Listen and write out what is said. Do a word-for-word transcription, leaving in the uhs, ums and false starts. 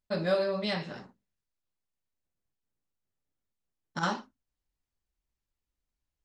有没有用面粉啊？